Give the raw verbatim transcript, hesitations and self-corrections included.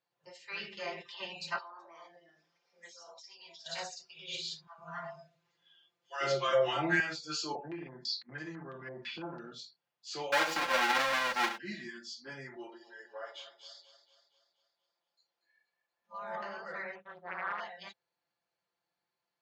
The free gift came to all men, resulting in justification of life. For as by one man's disobedience many were made sinners, so also by one man's obedience many will be made righteous. Moreover,